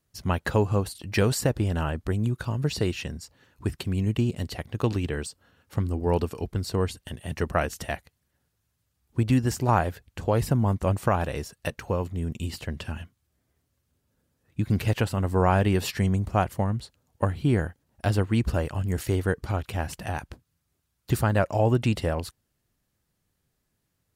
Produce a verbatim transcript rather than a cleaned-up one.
My co-host Joe Seppi and I bring you conversations with community and technical leaders from the world of open source and enterprise tech. We do this live twice a month on Fridays at twelve noon Eastern Time. You can catch us on a variety of streaming platforms or hear as a replay on your favorite podcast app. To find out all the details,